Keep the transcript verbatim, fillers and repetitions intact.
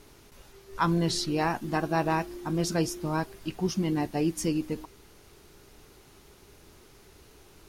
Amnesia, dardarak, amesgaiztoak, ikusmena eta hitz egiteko